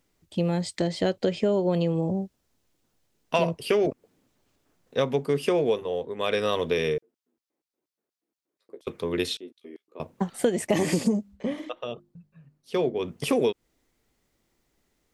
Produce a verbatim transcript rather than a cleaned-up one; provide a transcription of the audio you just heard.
来ましたし、あと兵庫にも来あ、ま、兵庫、いや、僕、兵庫の生まれなので、ちょっと嬉しいというか、あ、そうですか。兵庫、兵庫